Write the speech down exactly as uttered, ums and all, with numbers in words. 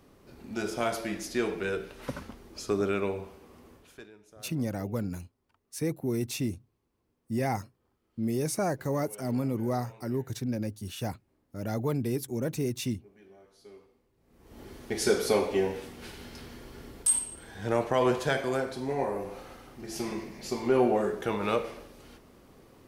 this high-speed steel bit so that it'll fit inside. Cinye ragon nan, sai kuwa ya ce, ya, me yasa ka watsa mini ruwa a lokacin da nake sha? Ragon da ya tsorata ya ce, except sunk in. And I'll probably tackle that tomorrow. Be some some mill work coming up.